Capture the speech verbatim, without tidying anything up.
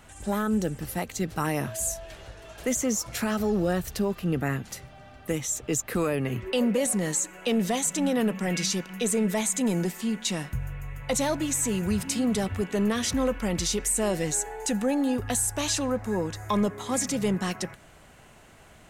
planned and perfected by us. This is travel worth talking about. This is Kuoni. In business, investing in an apprenticeship is investing in the future. At L B C, we've teamed up with the National Apprenticeship Service to bring you a special report on the positive impact